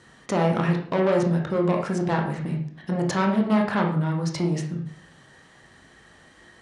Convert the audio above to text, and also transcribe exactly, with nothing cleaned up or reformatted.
Day, I had always my pillboxes about with me, and the time had now come when I was to use them.